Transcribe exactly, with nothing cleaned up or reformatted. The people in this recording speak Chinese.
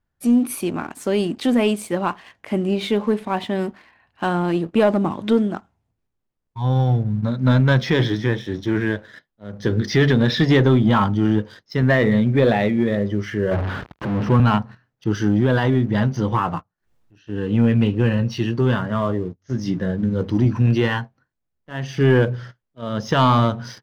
惊奇嘛，所以住在一起的话，肯定是会发生呃有必要的矛盾的。哦，那那那确实确实就是呃，整个其实整个世界都一样，就是现在人越来越就是怎么说呢，就是越来越原子化吧，就是因为每个人其实都想要有自己的那个独立空间，但是呃，像